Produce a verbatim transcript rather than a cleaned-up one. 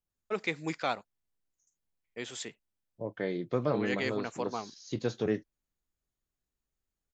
Lo que es muy caro, eso sí, Ok, pues bueno, me pero ya que es imagino una los, los forma, sitios turísticos.